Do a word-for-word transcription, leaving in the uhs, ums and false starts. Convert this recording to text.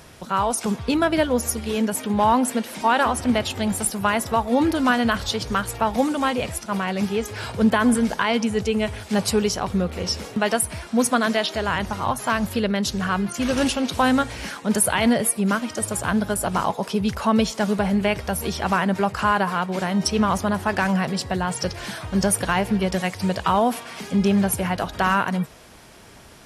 brauchst, um immer wieder loszugehen, dass du morgens mit Freude aus dem Bett springst, dass du weißt, warum du mal eine Nachtschicht machst, warum du mal die Extrameilen gehst, und dann sind all diese Dinge natürlich auch möglich. Weil das muss man an der Stelle einfach auch sagen, viele Menschen haben Ziele, Wünsche und Träume, und das eine ist, wie mache ich das, das andere ist aber auch, okay, wie komme ich darüber hinweg, dass ich aber eine Blockade habe oder ein Thema aus meiner Vergangenheit mich belastet, und das greifen wir direkt mit auf, indem dass wir halt auch da an dem